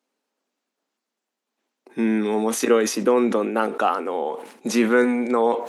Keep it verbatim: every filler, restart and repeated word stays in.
うん、面白いし、どんどんなんかあの自分の